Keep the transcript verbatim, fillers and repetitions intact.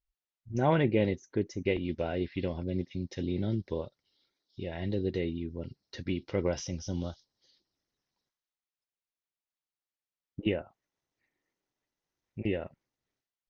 Now and again, it's good to get you by if you don't have anything to lean on, but yeah, end of the day, you want to be progressing somewhere. Yeah, yeah.